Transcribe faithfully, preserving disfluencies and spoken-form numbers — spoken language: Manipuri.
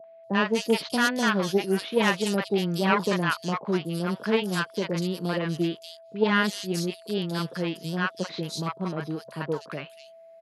ꯇꯥꯕꯨ ꯀꯣꯛꯁꯥꯟꯅ ꯍꯧꯖꯤꯛ ꯔꯨꯁꯤꯌꯥꯒꯤ ꯃꯇꯦꯡ ꯌꯥꯎꯗꯅ ꯃꯈꯣꯏꯒꯤ ꯉꯝꯈꯩ ꯉꯥꯛꯆꯒꯅꯤ ꯃꯔꯝꯗꯤ ꯄꯤꯌꯥꯟꯁ ꯌꯨꯅꯤꯠꯀꯤ ꯉꯝꯈꯩ ꯉꯥꯛꯄꯁꯤꯡ ꯃꯐꯝ ꯑꯗꯨ ꯊꯥꯗꯣꯛꯈ꯭ꯔꯦ꯫